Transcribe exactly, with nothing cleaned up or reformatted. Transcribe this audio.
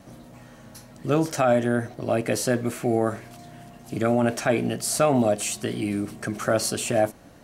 A little tighter, but like I said before, you don't want to tighten it so much that you compress the shaft.